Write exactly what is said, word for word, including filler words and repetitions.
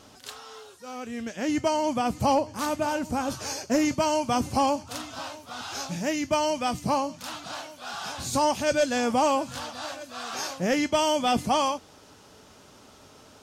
Hey bon va fort à Belfast. Hey bon va fort. Hey bon va fort. صاحب لوا. Hey bon va fort.